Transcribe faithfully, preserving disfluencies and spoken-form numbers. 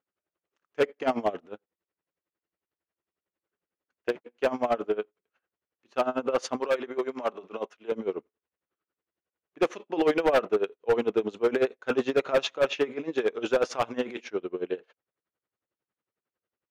Tekken vardı. Tekken vardı. Bir tane daha samuraylı bir oyun vardı. Adını hatırlayamıyorum. Bir de futbol oyunu vardı oynadığımız. Böyle kaleciyle karşı karşıya gelince özel sahneye geçiyordu böyle.